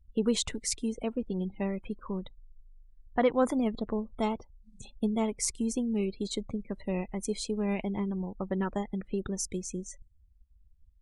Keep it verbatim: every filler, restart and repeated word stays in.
He wished to excuse everything in her if he could, but it was inevitable that, in that excusing mood, he should think of her as if she were an animal of another and feebler species.